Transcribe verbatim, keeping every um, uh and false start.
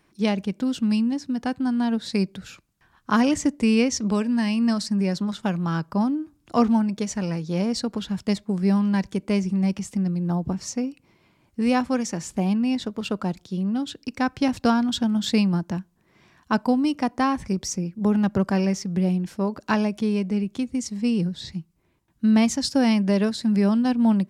για αρκετούς μήνες μετά την ανάρρωσή τους. Άλλες αιτίες μπορεί να είναι ο συνδυασμός φαρμάκων, ορμονικές αλλαγές όπως αυτές που βιώνουν αρκετές γυναίκες στην εμεινόπαυση, διάφορες ασθένειες όπως ο καρκίνος ή κάποια αυτοάνωσα νοσήματα. Ακόμη η κατάθλιψη μπορεί να προκαλέσει brain fog, αλλά και η εντερική δυσβίωση. Μέσα στο έντερο συμβιώνουν αρμονικά